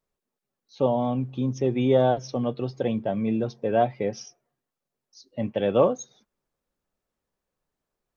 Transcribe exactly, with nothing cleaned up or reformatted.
son quince días, son otros treinta mil de hospedajes. ¿Entre dos?